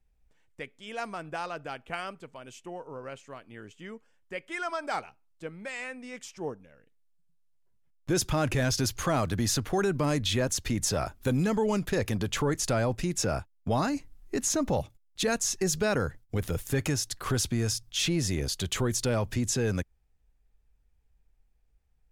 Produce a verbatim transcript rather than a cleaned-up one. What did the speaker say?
tequila mandala dot com to find a store or a restaurant nearest you. Tequila Mandala. Demand the extraordinary. This podcast is proud to be supported by Jets Pizza, the number one pick in Detroit-style pizza. Why? It's simple. Jets is better. With the thickest, crispiest, cheesiest Detroit-style pizza in the